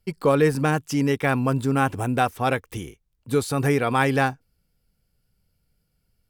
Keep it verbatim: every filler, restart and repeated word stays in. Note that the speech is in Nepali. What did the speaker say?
ती कलेजमा चिनेका मञ्जुनाथभन्दा फरक थिए, जो सधैँ रमाइला